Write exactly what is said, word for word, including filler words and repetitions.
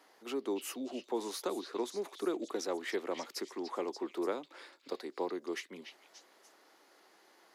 Także do odsłuchu pozostałych rozmów, które ukazały się w ramach cyklu Halo Kultura. Do tej pory gośćmi